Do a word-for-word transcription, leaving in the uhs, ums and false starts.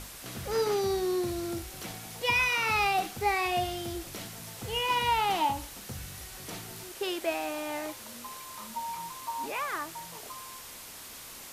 Mm, Daddy. Yeah. T-Bear. Yeah.